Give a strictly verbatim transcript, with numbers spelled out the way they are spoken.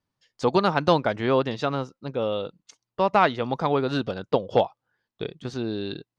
走过那涵洞，感觉有点像那那个，不知道大家以前有没有看过一个日本的动画，对，就是